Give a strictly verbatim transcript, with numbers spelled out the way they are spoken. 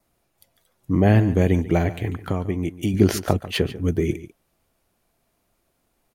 Man wearing black and carving a eagle sculpture with a